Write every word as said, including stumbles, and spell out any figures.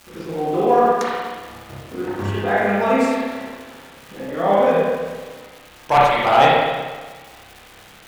There's a little door. Push it back into place. And you're all good. Brought to you by